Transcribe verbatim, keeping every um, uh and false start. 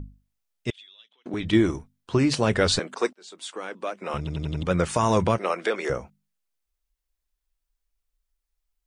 If you like what we do, please like us and click the subscribe button on and the follow button on Vimeo.